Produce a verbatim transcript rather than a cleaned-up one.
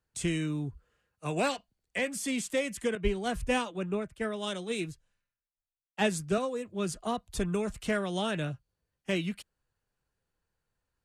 to, uh, well, N C State's going to be left out when North Carolina leaves, as though it was up to North Carolina. Hey, you